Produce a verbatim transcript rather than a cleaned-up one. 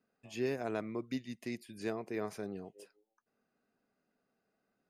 Budget à la mobilité étudiante et enseignante.